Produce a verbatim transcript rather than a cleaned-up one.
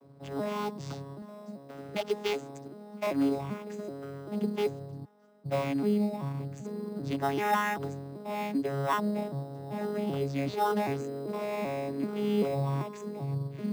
to rest, manifest, and relax, manifest, and relax. Jiggle your arms and drop them, and raise your shoulders and relax them.